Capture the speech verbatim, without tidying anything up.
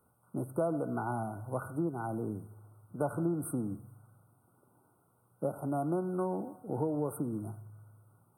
نتكلم معاه، واخدين عليه، داخلين فيه، احنا منه وهو فينا.